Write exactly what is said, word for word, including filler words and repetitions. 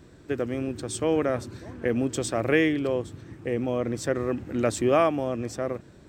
También muchas obras, eh, muchos arreglos, eh, modernizar la ciudad, modernizar